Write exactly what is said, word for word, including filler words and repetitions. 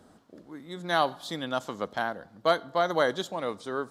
you've now seen enough of a pattern. But by the way, I just want to observe